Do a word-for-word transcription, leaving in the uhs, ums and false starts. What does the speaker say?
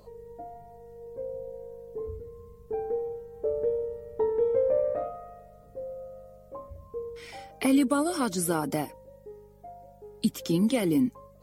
Əlibalı Hacızadə, İtkin gəlin,